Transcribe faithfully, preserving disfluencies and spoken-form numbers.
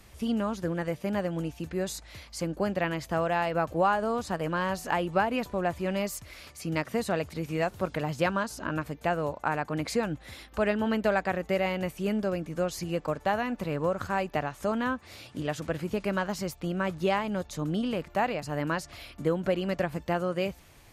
Vecinos de una decena de municipios se encuentran a esta hora evacuados. Además, hay varias poblaciones sin acceso a electricidad porque las llamas han afectado a la conexión. Por el momento, la carretera ene ciento veintidós sigue cortada entre Borja y Tarazona y la superficie quemada se estima ya en ocho mil hectáreas, además de un perímetro afectado de